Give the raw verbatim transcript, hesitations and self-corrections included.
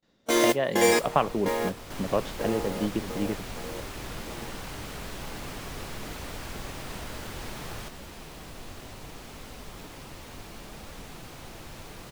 حاجه يعني توقف على طول، ما ما تقعدش تقلل تدريجي تدريجي.